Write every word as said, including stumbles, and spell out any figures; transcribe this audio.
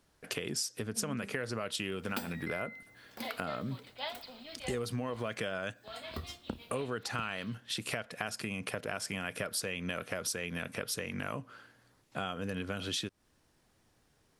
case. If it's someone that cares about you, they're not going to do that. Um, it was more of like a, over time, she kept asking and kept asking, and I kept saying no, kept saying no, kept saying no. Um, and then eventually she